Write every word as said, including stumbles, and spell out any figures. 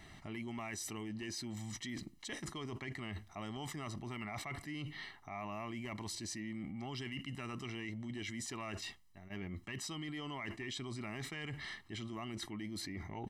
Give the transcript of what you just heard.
Ligu majstrov, kde sú či, všetko je to pekné, ale vo finále sa pozrieme na fakty a La Liga proste si môže vypýtať za to, že ich budeš vysielať, ja neviem, päťsto miliónov, aj tie ešte rozdiela nefér, kdežto tú anglickú ligu si